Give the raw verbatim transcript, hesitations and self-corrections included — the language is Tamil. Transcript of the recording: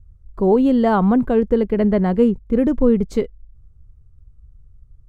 கோயில்ல அம்மன் கழுத்துல கிடந்த நகை திருடு போயிடுச்சு.